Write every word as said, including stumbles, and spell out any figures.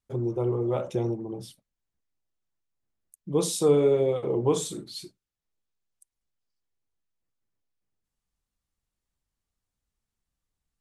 ان ده الوقت يعني المناسب. بص آه، بص